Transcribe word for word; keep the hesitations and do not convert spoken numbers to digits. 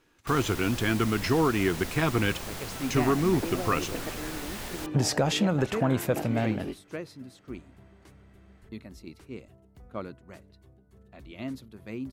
President and a majority of the cabinet to remove the president. Discussion of the twenty-fifth Amendment. Stress in the screen. You can see it here, colored red. At the ends of the veins